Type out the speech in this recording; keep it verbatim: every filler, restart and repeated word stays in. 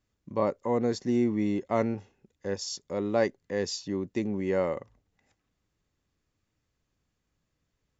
but honestly we aren't as alike as you think we are